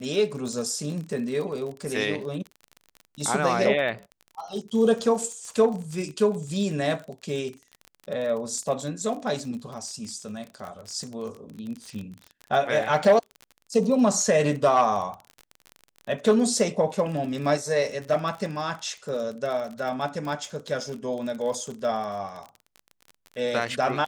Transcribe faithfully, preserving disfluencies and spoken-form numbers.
negros, assim, entendeu? Eu creio... Eu, isso ah, não, daí é, é a leitura que eu, que, eu vi, que eu vi, né? Porque é, os Estados Unidos é um país muito racista, né, cara? Se, enfim. É. Aquela, você viu uma série da... É porque eu não sei qual que é o nome, mas é, é da matemática, da, da matemática que ajudou o negócio da... É, da